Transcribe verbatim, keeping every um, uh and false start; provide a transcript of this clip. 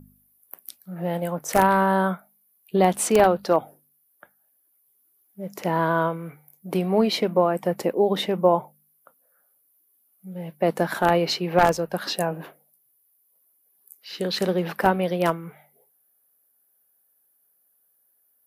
ואני רוצה להציע אותו, את הדימוי שבו, את התיאור שבו, בפתח הישיבה הזאת עכשיו. שיר של רבקה מרים.